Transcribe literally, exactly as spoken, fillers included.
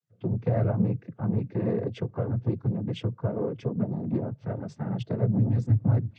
kell, amik, amik sokkal hatékonyabb és sokkal olcsóbb energiát felhasználást eredményeznek majd.